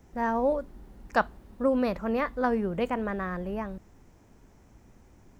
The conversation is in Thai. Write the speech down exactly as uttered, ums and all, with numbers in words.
แล้วกับรูมเมทคนเนี้ยเราอยู่ด้วยกันมานานหรือยัง